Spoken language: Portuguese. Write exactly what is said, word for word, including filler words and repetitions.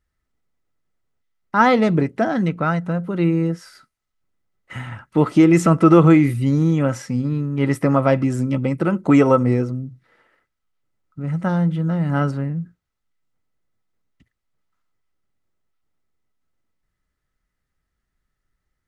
Ah, ele é britânico? Ah, então é por isso. Porque eles são tudo ruivinho, assim, eles têm uma vibezinha bem tranquila mesmo. Verdade, né? Às vezes.